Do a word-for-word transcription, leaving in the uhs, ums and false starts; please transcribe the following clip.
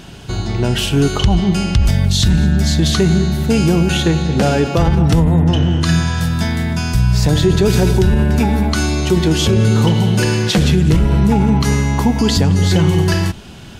冷时空，谁是谁非由谁来把弄？相识纠缠不停，终究是空，痴痴恋恋，哭哭笑笑。